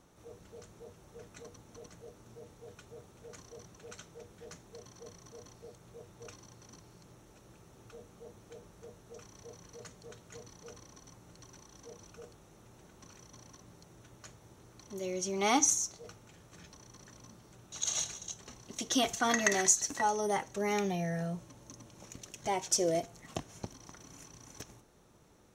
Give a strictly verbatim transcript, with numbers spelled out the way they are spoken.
There's your nest. If you can't find your nest, follow that brown arrow back to it.